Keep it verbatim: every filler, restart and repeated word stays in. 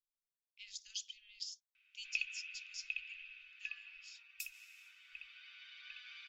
Els dos primers dígits especifiquen talents.